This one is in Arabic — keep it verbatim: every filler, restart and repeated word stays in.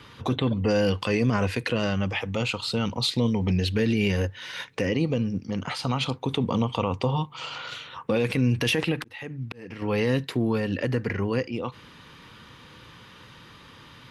كتب آه، قيمة على فكرة، أنا بحبها شخصيا أصلا، وبالنسبة لي آه، تقريبا من أحسن عشر كتب أنا قرأتها. ولكن أنت شكلك بتحب الروايات والأدب الروائي